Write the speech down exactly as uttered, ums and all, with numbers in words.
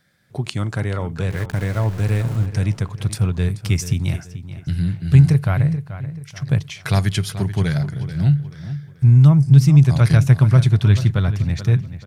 Cuchion, care era o bere, care era o bere întărită cu tot felul de chestii în ea. Mm-hmm. Printre care ciuperci. Claviceps purpurea, cred, nu? Nu, am, nu țin minte toate okay. astea, că îmi place că tu le știi pe latinește,